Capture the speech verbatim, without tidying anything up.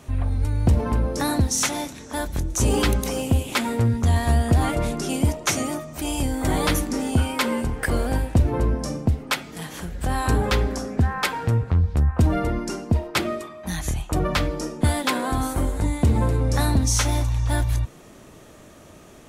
I'ma set up a T P and I'd like you to be with me. We could laugh about nothing at all. I'ma set up a